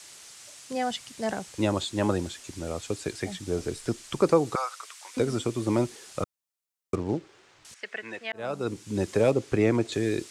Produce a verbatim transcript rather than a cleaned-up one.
Нямаше кит на работа. Нямаш, няма да имаше кит на работа, защото всеки ще гледа себе. Тук това го казах като контекст, защото за мен първо не трябва, да, не трябва да приеме, че